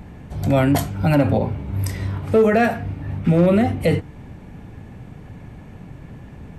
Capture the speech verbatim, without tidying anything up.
One അങ്ങനെ പോവാം. അപ്പോൾ ഇവിടെ മൂന്ന്